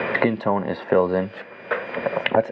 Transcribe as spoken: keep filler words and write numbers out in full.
skin tone is filled in. Let's